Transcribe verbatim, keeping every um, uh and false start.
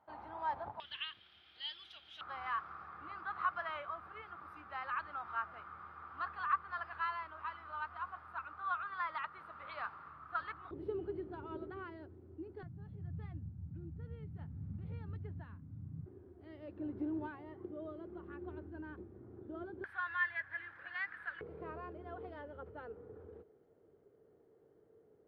waa dadku dhaca laaluusha ku shaqeeya nin dad xabaday oo firiin ku sii daay lacag inoo qaatay marka lacagtana laga qaadayna waxa la labaatan afar saac cuntada cuni la lacagtiisa bixiya saldhig muqdisho ma ka jirta oo la dhahayo ninka soo xirateen cuntadiisa bixiya ma jirta ee kala jirin waa dawladda waxa ka codsanaa dawladda Soomaaliya taliyo ku xigeenka saldhig kaaraan inay wax iga qabtaan